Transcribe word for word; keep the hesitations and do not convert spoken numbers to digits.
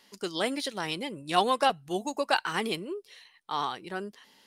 그 랭귀지 라인은 영어가 모국어가 아닌 어 이런